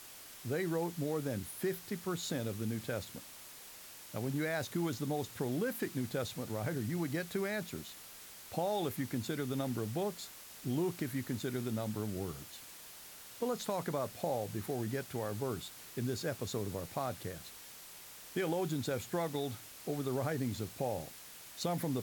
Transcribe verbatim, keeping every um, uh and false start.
They wrote more than fifty percent of the New Testament. Now, when you ask who was the most prolific New Testament writer, you would get two answers. Paul, if you consider the number of books, Luke, if you consider the number of words. But let's talk about Paul before we get to our verse in this episode of our podcast. Theologians have struggled over the writings of Paul. Some from the